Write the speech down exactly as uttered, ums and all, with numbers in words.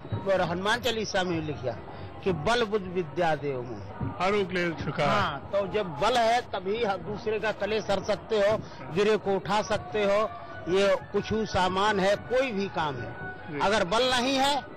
और हनुमान चालीसा में लिखा कि बल बुद्धि विद्या देव हर चुका। हाँ, तो जब बल है तभी दूसरे का कलेश हर सकते हो, गिरे को उठा सकते हो, ये कुछ सामान है, कोई भी काम है। अगर बल नहीं है